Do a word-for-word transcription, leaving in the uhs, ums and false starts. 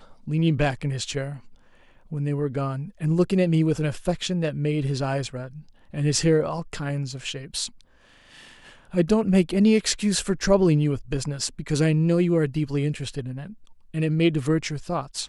leaning back in his chair when they were gone and looking at me with an affection that made his eyes red and his hair all kinds of shapes. I don't make any excuse for troubling you with business because I know you are deeply interested in it, and it may divert your thoughts.